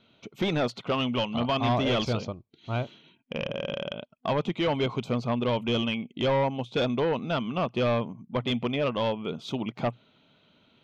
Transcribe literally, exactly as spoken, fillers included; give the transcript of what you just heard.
fin häst, Crowning Blonde, men ja, vann ja, inte ihjäl sig. Nej. Eh, ja, vad tycker jag om V sjuttiofems andra avdelning? Jag måste ändå nämna att jag varit imponerad av Solkatt